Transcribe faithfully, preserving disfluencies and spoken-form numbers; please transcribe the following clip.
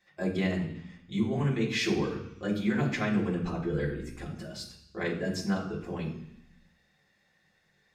Again, you want to make sure, like, you're not trying to win a popularity contest, right? That's not the point.